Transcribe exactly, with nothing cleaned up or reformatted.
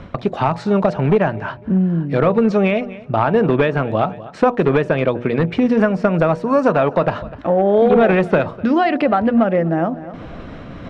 정확히 과학수준과 정비를 한다. 음. 여러분 중에 많은 노벨상과 수학계 노벨상이라고 불리는 필즈상 수상자가 쏟아져 나올 거다. 오. 이 말을 했어요. 누가 이렇게 맞는 말을 했나요?